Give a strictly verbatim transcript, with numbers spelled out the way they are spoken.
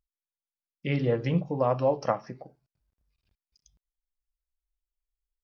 Ele é vinculado ao tráfico.